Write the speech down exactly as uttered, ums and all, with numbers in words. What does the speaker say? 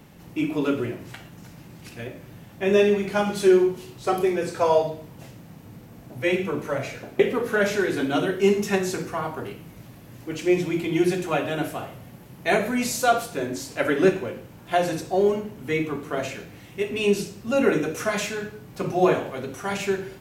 equilibrium. Okay? And then we come to something that's called vapor pressure. Vapor pressure is another intensive property, which means we can use it to identify. Every substance, every liquid, has its own vapor pressure. It means literally the pressure to boil, or the pressure